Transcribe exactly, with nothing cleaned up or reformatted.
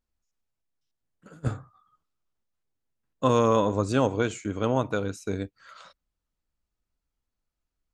Euh, vas-y, en vrai, je suis vraiment intéressé.